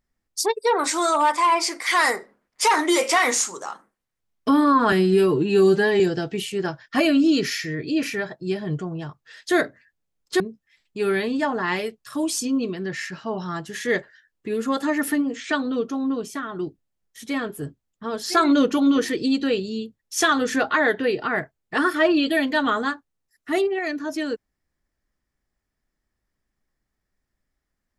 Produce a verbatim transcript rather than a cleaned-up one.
所以这么说的话，他还是看战略战术的。啊，有有的有的必须的，还有意识，意识也很重要。就是有人要来偷袭你们的时候，哈，就是比如说他是分上路、中路、下路是这样子，然后上路、中路是一对一，下路是二对二，然后还有一个人干嘛呢？还有一个人他就